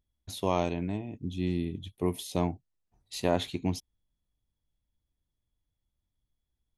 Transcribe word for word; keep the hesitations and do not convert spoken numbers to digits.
a sua área, né, de, de profissão, você acha que consegue?